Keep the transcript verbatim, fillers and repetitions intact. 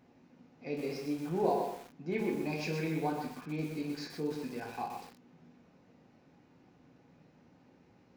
And as they grew up, they would naturally want to create things close to their heart.